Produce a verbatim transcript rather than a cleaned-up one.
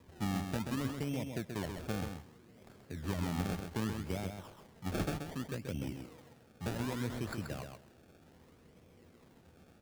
Então comecei a circulação de amamentações de gás de cento e cinquenta mil. Daí a necessidade.